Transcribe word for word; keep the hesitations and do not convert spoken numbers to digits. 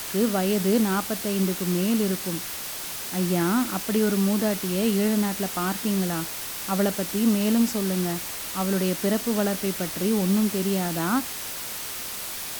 வயது நாற்பத்தைந்துக்கு மேல் இருக்கும். ஐயா, அப்படி ஒரு மூதாட்டியை ஈழ நாட்டில் பார்த்தீங்களா? அவளை பற்றி மேலும் சொல்லுங்க. அவளுடைய பிறப்பு வளர்ப்பை பற்றி ஒன்றும் தெரியாதா?